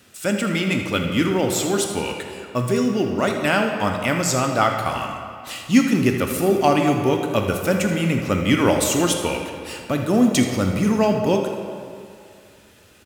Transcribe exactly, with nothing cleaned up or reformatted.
Phentermine and Clenbuterol Sourcebook, available right now on Amazon dot com. You can get the full audiobook of the Phentermine and Clenbuterol Sourcebook by going to clenbuterol book